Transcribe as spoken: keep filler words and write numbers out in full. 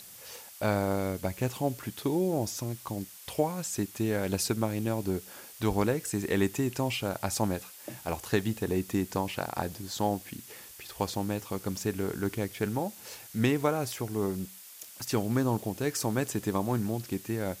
Heu, bah, quatre ans plus tôt, en cinquante-trois, c'était, heu, la Submariner de de Rolex et elle était étanche à à cent mètres. Alors très vite, elle a été étanche à à deux cents puis puis trois cents mètres comme c'est le le cas actuellement. Mais voilà, sur le si on remet dans le contexte, cent mètres, c'était vraiment une montre qui était, heu